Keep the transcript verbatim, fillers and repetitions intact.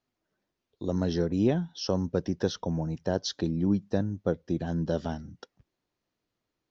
La majoria són petites comunitats que lluiten per tirar endavant.